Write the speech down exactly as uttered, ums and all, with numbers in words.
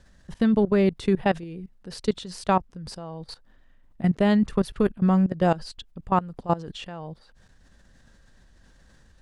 The thimble weighed too heavy, the stitches stopped themselves, and then 'twas put among the dust upon the closet shelves.